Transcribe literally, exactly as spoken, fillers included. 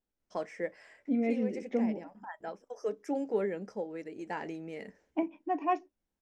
好吃，因为是因为这是是中国。改良版的，符合中国人口味的意大利面。哎，那它